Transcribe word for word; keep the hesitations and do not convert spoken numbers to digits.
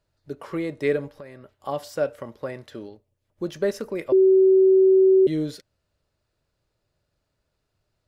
the create datum plane offset from plane tool, which basically use